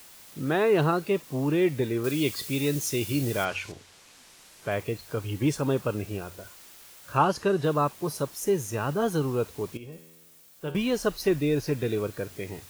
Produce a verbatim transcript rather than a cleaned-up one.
मैं यहाँ के पूरे डिलीवरी एक्सपीरियंस से ही निराश हूँ। पैकेज कभी भी समय पर नहीं आता, खासकर जब आपको सबसे ज्यादा जरूरत होती है, तभी ये सबसे देर से डिलीवर करते हैं।